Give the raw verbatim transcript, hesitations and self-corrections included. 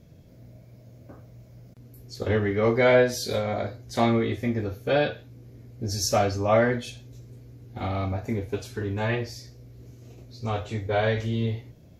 So here we go, guys. Uh, tell me what you think of the fit. This is size large. Um, I think it fits pretty nice. It's not too baggy.